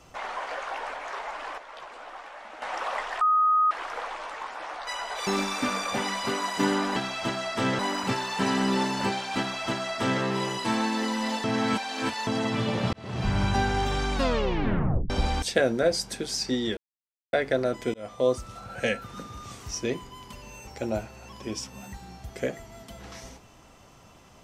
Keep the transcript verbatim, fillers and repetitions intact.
Yeah, nice to see you. I'm gonna do the whole hair. See? Gonna this one. Okay?